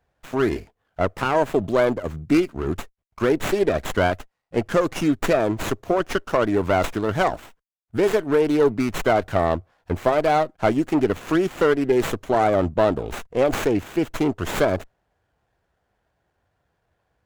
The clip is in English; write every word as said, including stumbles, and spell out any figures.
Free, our powerful blend of beetroot, grape seed extract, and C O Q ten supports your cardiovascular health. Visit radio beats dot com and find out how you can get a free thirty-day supply on bundles and save fifteen percent